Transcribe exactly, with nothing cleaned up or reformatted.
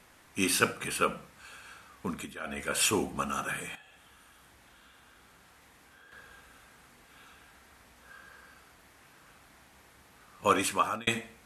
ये सब के सब उनके जाने का शोक मना रहे हैं। और इस बहाने